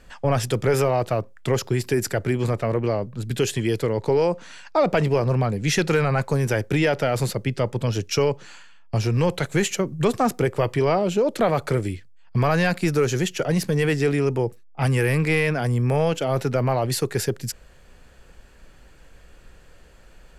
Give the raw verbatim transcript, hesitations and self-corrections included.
Ona si to prezala, tá trošku hysterická príbuzná tam robila zbytočný vietor okolo, ale pani bola normálne vyšetrená, nakoniec aj prijatá. Ja som sa pýtal potom, že čo? A že no, tak vieš čo, dosť nás prekvapila, že otrava krvi. A mala nejaký zdroj, že vieš čo, ani sme nevedeli, lebo ani rentgen, ani moč, ale teda mala vysoké septické